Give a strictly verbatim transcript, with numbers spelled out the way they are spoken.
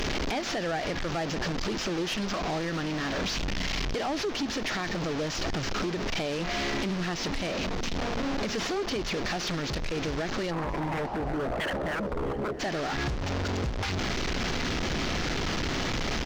et cetera. It provides a complete solution for all your money matters. It also keeps a track of the list of who to pay and who has to pay. It facilitates your customers to pay directly on their invoices via et cetera.